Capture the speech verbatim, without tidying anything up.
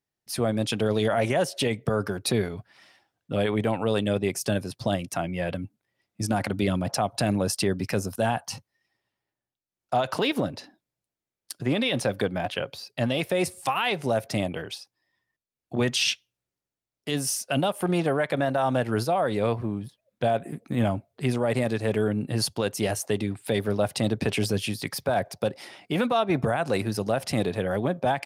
who I mentioned earlier. I guess Jake Burger too. Though we don't really know the extent of his playing time yet. And he's not going to be on my top ten list here because of that. Uh, Cleveland. The Indians have good matchups, and they face five left-handers, which is enough for me to recommend Ahmed Rosario, who's bad. You know, he's a right-handed hitter, and his splits, yes, they do favor left-handed pitchers as you'd expect. But even Bobby Bradley, who's a left-handed hitter, I went back